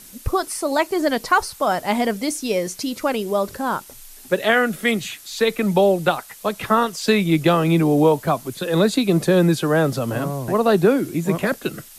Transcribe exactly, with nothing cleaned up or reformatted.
puts selectors in a tough spot ahead of this year's T twenty World Cup. But Aaron Finch, second ball duck. I can't see you going into a World Cup with, unless you can turn this around somehow. Oh. What do they do? He's the well, captain.